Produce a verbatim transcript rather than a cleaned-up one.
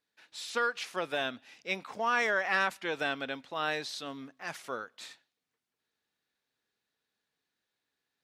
Search for them. Inquire after them. It implies some effort.